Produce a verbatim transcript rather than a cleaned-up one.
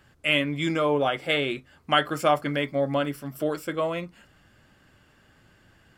and you know, like, hey, Microsoft can make more money from Forza going,